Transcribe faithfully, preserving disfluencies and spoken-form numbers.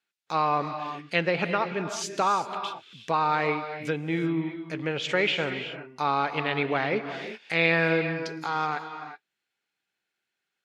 Um, and they had not been stopped by the new administration uh, in any way. And uh,